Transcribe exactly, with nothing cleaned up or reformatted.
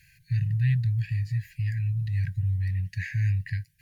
ardaydu waxay si fiican ugu diyaar garoobeen imtixaanka.